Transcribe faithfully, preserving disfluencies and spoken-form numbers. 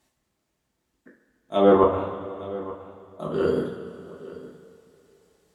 A ver, va. A ver.